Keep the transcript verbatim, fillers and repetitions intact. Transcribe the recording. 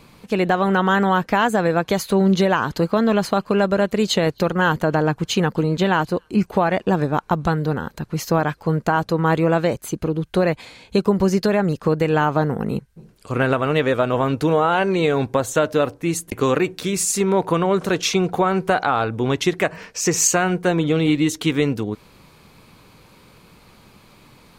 che le dava una mano a casa aveva chiesto un gelato e quando la sua collaboratrice è tornata dalla cucina con il gelato il cuore l'aveva abbandonata. Questo ha raccontato Mario Lavezzi, produttore e compositore amico della Vanoni. Ornella Vanoni aveva novantuno anni e un passato artistico ricchissimo con oltre cinquanta album e circa sessanta milioni di dischi venduti.